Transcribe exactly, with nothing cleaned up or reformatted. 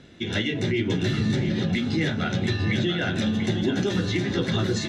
హయగ్రీవం విజ్ఞాన విజయాన్ని ఉత్తమ జీవిత భాగస్వామి